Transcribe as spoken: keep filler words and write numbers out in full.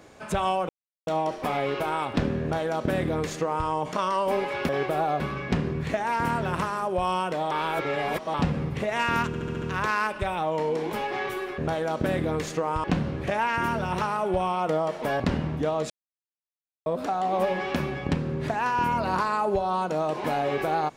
Told her, baby, made her big and strong, baby. Hell, high water, baby. Here I go. Made her big and strong. Hell, high water, baby. You're so high water, baby.